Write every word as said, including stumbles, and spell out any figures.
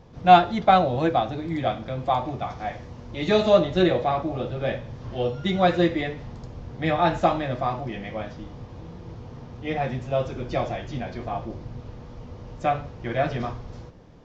那一般我会把这个预览跟发布打开，也就是说你这里有发布了，对不对？我另外这边没有按上面的发布也没关系，因为他已经知道这个教材进来就发布，这样有了解吗？